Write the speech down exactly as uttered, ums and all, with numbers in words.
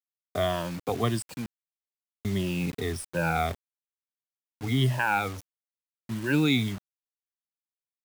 Um, but what is convincing me is that we have really